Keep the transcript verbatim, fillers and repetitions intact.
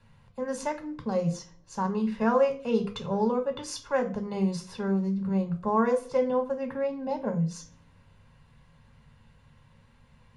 In the second place, Sammy fairly ached all over to spread the news through the Green Forest and over the Green Meadows.